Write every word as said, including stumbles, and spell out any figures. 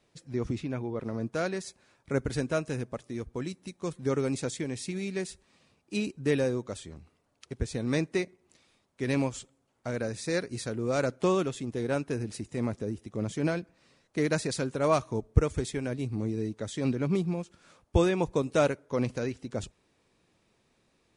de oficinas gubernamentales, representantes de partidos políticos, de organizaciones civiles y de la educación. Especialmente queremos agradecer y saludar a todos los integrantes del Sistema Estadístico Nacional, que gracias al trabajo, profesionalismo y dedicación de los mismos, podemos contar con estadísticas